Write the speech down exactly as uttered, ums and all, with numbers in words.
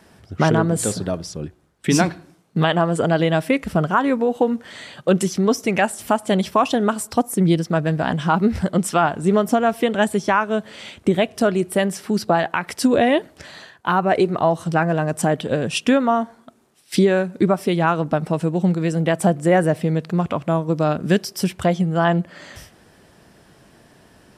Mein Schön, Name ist, dass du da bist, Solly. Vielen Dank. Mein Name ist Annalena Fehlke von Radio Bochum und ich muss den Gast fast ja nicht vorstellen, mache es trotzdem jedes Mal, wenn wir einen haben. Und zwar Simon Zoller, vierunddreißig Jahre, Direktor Lizenz Fußball aktuell, aber eben auch lange, lange Zeit äh, Stürmer, vier, über vier Jahre beim VfL Bochum gewesen, in der Zeit sehr, sehr viel mitgemacht, auch darüber wird zu sprechen sein.